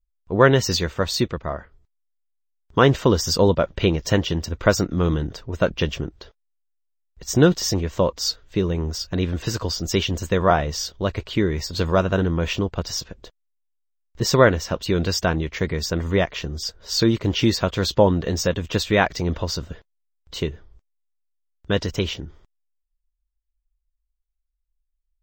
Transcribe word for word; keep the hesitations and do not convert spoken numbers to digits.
Awareness is your first superpower. Mindfulness is all about paying attention to the present moment without judgment. It's noticing your thoughts, feelings, and even physical sensations as they arise, like a curious observer rather than an emotional participant. This awareness helps you understand your triggers and reactions, so you can choose how to respond instead of just reacting impulsively. two. Meditation.